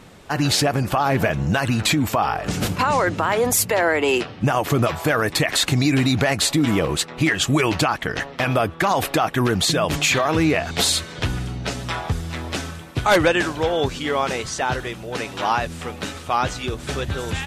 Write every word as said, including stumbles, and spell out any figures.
ninety-seven point five and ninety-two point five. Powered by Insperity. Now from the Veritex Community Bank Studios, here's Will Docker and the golf doctor himself, Charlie Epps. All right, ready to roll here on a Saturday morning live from the Fazio Foothills